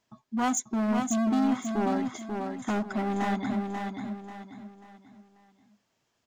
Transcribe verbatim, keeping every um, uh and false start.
was born in Beaufort, South Carolina.